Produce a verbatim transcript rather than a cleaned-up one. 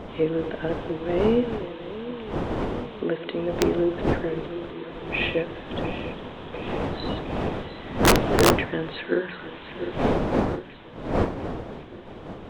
Loop out of the way, lifting the B-loop through shift, through transfer,